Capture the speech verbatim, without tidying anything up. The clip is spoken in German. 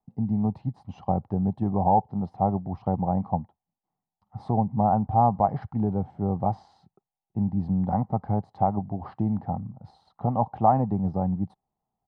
in die Notizen schreibt, damit ihr überhaupt in das Tagebuchschreiben reinkommt. So, und mal ein paar Beispiele dafür, was in diesem Dankbarkeitstagebuch stehen kann. Es können auch kleine Dinge sein, wie